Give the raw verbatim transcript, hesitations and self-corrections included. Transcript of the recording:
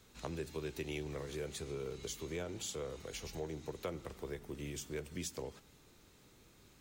Hem de poder tenir una residència d'estudiants, això és molt important per poder acollir estudiants, vist el